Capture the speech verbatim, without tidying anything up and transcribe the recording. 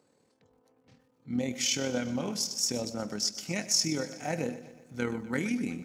Make sure that most sales members can't see or edit the rating